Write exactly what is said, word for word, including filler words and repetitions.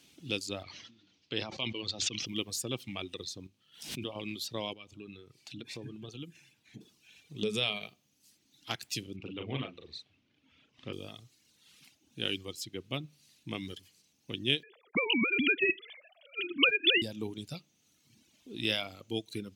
ለዛ በኢህአፓን በመሳሰሉትም ለመሰለፍም አልደረሰም እንደው አሁን ስራው አባትሎን ትልቅ ሰው ምን መስልም ለዛ አክቲቭ እንትን ለመሆን አልደረሰም ከዛ ያው ዩኒቨርሲቲ ገባን መምህር ሆኜ ያለው ሁኔታ ያ በወቅቱ